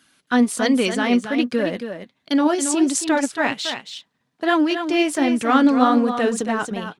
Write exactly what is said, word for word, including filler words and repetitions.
On Sundays, I am pretty good, and always seem to start afresh. But on weekdays, I am drawn along with those about me,